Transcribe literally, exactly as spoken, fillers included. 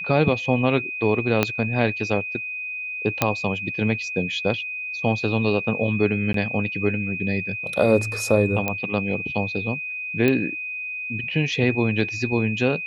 Galiba sonlara doğru birazcık hani herkes artık e, tavsamış, bitirmek istemişler. Son sezonda zaten on bölüm mü ne, on iki bölüm müydü neydi? Evet, kısaydı. Tam hatırlamıyorum son sezon. Ve bütün şey boyunca, dizi boyunca